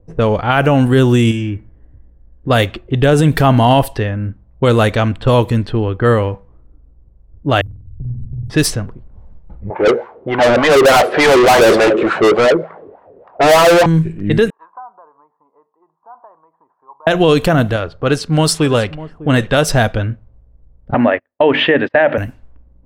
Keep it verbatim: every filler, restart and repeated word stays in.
So I don't really, like, it doesn't come often where, like, I'm talking to a girl, like, consistently. Okay. You know what I mean? That I feel like that make you feel bad. Um, it does. Well, it kind of does, but it's mostly like when it does happen, I'm like, oh shit, it's happening.